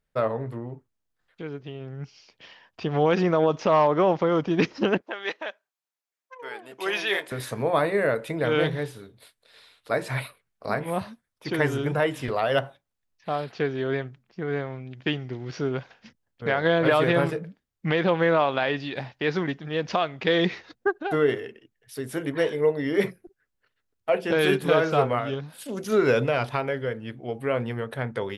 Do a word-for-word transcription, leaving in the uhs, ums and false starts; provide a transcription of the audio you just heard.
彩虹图。就是挺挺魔性的。我操，我跟我朋友天天在那边对你听微信，一遍，这什么玩意儿啊？听两遍对，开始来财来，妈，就开始跟确实他一起来了。他确实有点有点病毒似的，两个对，人而且他现聊天没头没脑来一句，哎，别墅里面唱 K，对水池里面银龙鱼，而且最主太太要是什么？傻逼了。复制人呐、他那个你我不知道你有没有看抖音。